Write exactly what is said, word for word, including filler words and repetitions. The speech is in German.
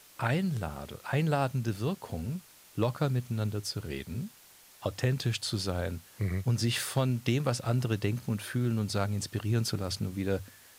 einlade, einladende Wirkung, locker miteinander zu reden, authentisch zu sein mhm. und sich von dem, was andere denken und fühlen und sagen, inspirieren zu lassen und wieder